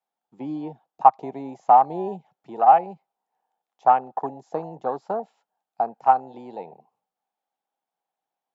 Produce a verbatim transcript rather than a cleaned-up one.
V. Pakirisamy Pillai, Chan Khun Sing Joseph, and Tan Lee Ling.